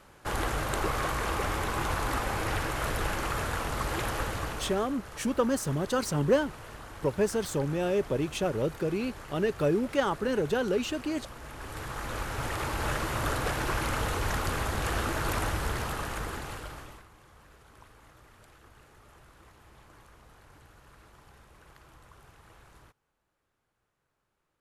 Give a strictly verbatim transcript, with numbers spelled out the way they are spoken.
શ્યામ, શું તમે સમાચાર સાંભળ્યા? પ્રોફેસર સૌમ્યાએ પરીક્ષા રદ કરી અને કહ્યું કે આપણે રજા લઈ શકીએ છીએ!